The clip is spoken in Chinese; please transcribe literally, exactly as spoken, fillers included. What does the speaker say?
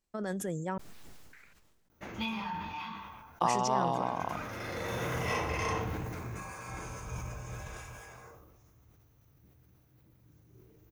又能怎样？哦，是这样子。哦